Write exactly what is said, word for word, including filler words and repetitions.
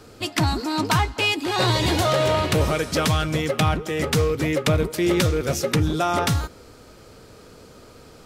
कहाँ बाटे ध्यान हो, तोहर जवानी बाटे गोरी बर्फी और रसगुल्ला।